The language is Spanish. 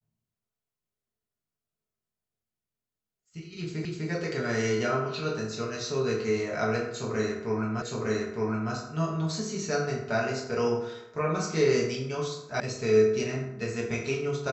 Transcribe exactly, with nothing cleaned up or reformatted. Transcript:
Sí, fí- fíjate que me llama mucho la atención eso de que hablen sobre problemas, sobre problemas, no, no sé si sean mentales, pero problemas que niños este, tienen desde pequeños.